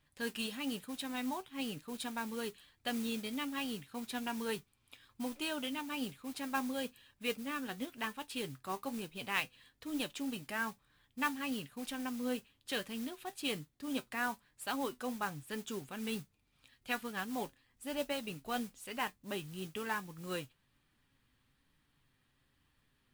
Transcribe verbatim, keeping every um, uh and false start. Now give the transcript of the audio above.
thời kỳ hai nghìn không trăm hai mươi mốt đến hai nghìn không trăm ba mươi, tầm nhìn đến năm hai nghìn không trăm năm mươi. Mục tiêu đến năm hai nghìn không trăm ba mươi, Việt Nam là nước đang phát triển, có công nghiệp hiện đại, thu nhập trung bình cao. Năm hai nghìn không trăm năm mươi, trở thành nước phát triển, thu nhập cao, xã hội công bằng, dân chủ, văn minh. Theo phương án một, giê đê pê bình quân sẽ đạt bảy nghìn đô la một người.